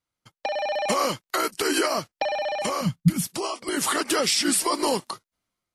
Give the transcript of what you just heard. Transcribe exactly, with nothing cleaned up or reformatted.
А, это я! А, бесплатный входящий звонок!